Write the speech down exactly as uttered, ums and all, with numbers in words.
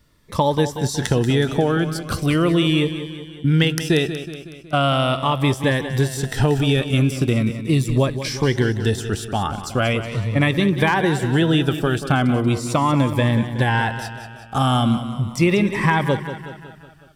call this the Sokovia Accords clearly makes it uh, obvious that the Sokovia incident is what triggered this response, right? And I think that is really the first time where we saw an event that um, didn't have a